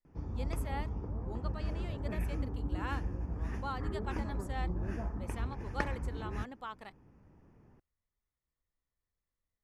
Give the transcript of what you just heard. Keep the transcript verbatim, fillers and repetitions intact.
என்ன சார், உங்க பையனையும் இங்க தான் சேர்த்திருக்கீங்களா? ரொம்ப அதிக கட்டணம் சார். பேசாம புகார் அளிச்சிடலாமான்னு பாக்குறேன்.